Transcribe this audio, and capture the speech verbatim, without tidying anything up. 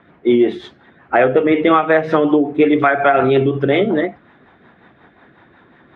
Isso. Aí eu também tenho uma versão do que ele vai para a linha do trem, né?